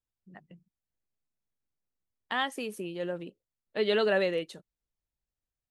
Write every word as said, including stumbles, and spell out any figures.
Dale. Ah, sí, sí, yo lo vi. Eh, Yo lo grabé, de hecho.